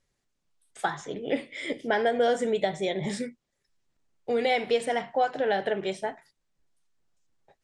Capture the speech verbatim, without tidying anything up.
Fácil. Mandando dos invitaciones. Una empieza a las cuatro, la otra empieza